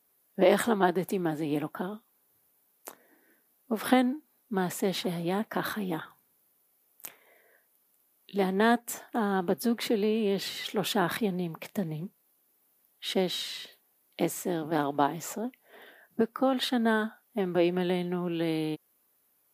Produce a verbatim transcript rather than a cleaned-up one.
ואיך למדתי מה זה יהיה לו קר? ובכן, מעשה שהיה כך היה. לענת, הבת זוג שלי, יש שלושה אחיינים קטנים, שש, עשר וארבע עשרה, וכל שנה הם באים אלינו